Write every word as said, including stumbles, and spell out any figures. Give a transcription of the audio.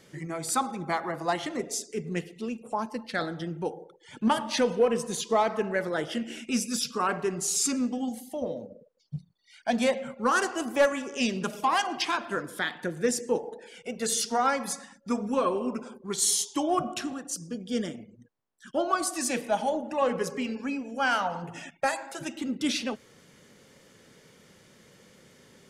who knows something about Revelation, it's admittedly quite a challenging book. Much of what is described in Revelation is described in symbol form. And yet, right at the very end, the final chapter, in fact, of this book, it describes the world restored to its beginning. Almost as if the whole globe has been rewound back to the condition of